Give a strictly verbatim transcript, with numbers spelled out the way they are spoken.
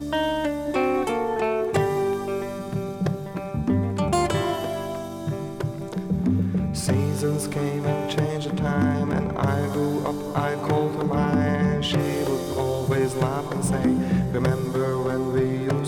Seasons came and changed the time, and I grew up, I called her mine. She would always laugh and say, remember when we used